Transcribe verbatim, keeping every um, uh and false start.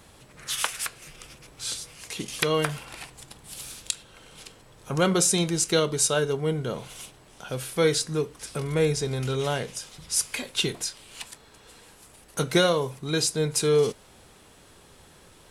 Just keep going. I remember seeing this girl beside the window. Her face looked amazing in the light. Sketch it. A girl listening to